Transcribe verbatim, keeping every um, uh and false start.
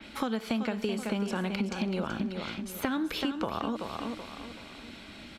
to think of these things on a continuum. Some people